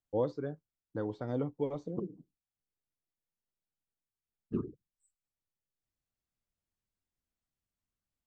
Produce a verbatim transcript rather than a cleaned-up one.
Postres. ¿Le gustan a los postres?